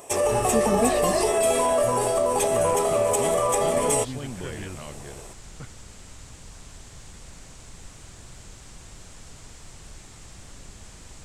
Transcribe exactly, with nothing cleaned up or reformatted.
He's ambitious. Yeah, sling blade and I'll get it.